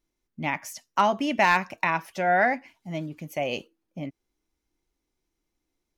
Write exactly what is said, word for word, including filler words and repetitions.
Next, I'll be back after, and then you can say in